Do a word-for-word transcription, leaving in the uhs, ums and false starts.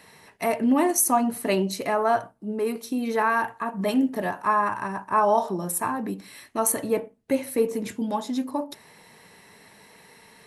É, não é só em frente, ela meio que já adentra a, a, a orla, sabe? Nossa, e é perfeito, tem tipo um monte de coquinha